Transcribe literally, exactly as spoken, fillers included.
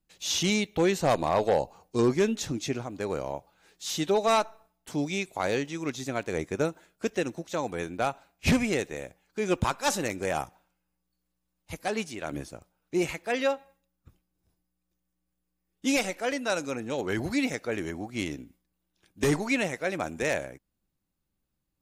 시 도의사업하고 의견 청취를 하면 되고요. 시도가 투기 과열지구를 지정할 때가 있거든. 그때는 국장하고 뭐 해야 된다? 협의해야 돼. 그걸 바꿔서 낸 거야. 헷갈리지 이라면서. 이게 헷갈려? 이게 헷갈린다는 거는요. 외국인이 헷갈려 외국인. 내국인은 헷갈리면 안 돼.